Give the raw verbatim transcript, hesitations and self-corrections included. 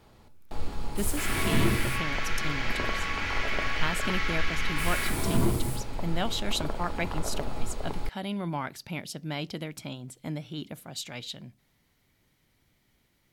This is key for parents of teenagers. Ask any therapist who works with teenagers, and they'll share some heartbreaking stories of the cutting remarks parents have made to their teens in the heat of frustration.